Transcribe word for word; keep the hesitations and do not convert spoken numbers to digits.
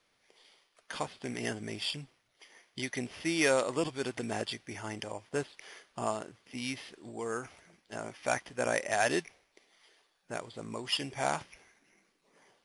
custom animation. You can see uh, a little bit of the magic behind all of this. Uh, these were a fact that I added. That was a motion path.